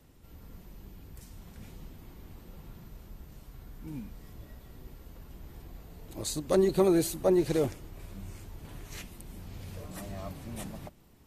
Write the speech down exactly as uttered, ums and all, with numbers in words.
嗯，我十八你看嘛，这十八你去了。